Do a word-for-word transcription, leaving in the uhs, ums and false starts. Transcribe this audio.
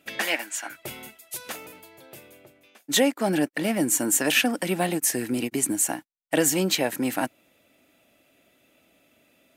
Левинсон. Джей Конрад Левинсон совершил революцию в мире бизнеса, развенчав миф о